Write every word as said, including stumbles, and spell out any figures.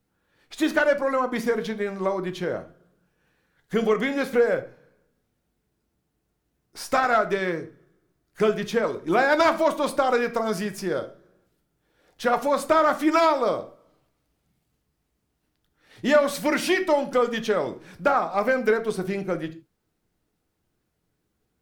Știți care e problema bisericii din Laodicea? Când vorbim despre starea de căldicel, la ea n-a fost o stare de tranziție, ci a fost starea finală. Ei au sfârșit-o în căldicel. Da, avem dreptul să fim căldicel.